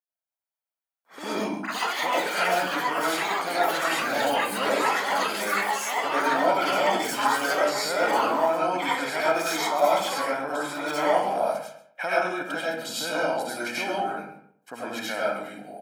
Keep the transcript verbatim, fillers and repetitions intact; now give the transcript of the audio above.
How do they protect themselves, their children, from these kind of people?